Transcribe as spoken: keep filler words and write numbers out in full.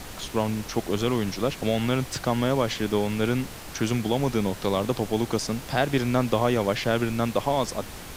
Marcus Brown çok özel oyuncular ama onların tıkanmaya başladığı, onların çözüm bulamadığı noktalarda Papaloucas'ın her birinden daha yavaş, her birinden daha az